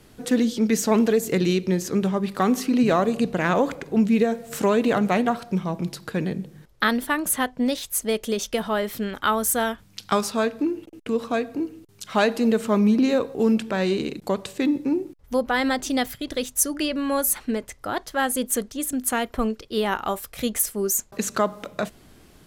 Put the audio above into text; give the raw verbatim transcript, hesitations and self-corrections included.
Natürlich ein besonderes Erlebnis und da habe ich ganz viele Jahre gebraucht, um wieder Freude an Weihnachten haben zu können. Anfangs hat nichts wirklich geholfen, außer aushalten, durchhalten, Halt in der Familie und bei Gott finden. Wobei Martina Friedrich zugeben muss, mit Gott war sie zu diesem Zeitpunkt eher auf Kriegsfuß. Es gab